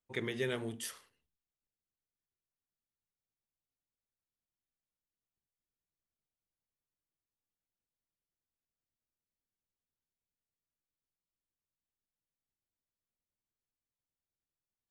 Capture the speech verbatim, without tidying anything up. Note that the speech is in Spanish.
que me llena mucho.